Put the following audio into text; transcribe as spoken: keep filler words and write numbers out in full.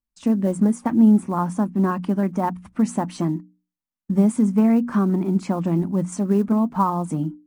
Strabismus, that means loss of binocular depth perception. This is very common in children with cerebral palsy.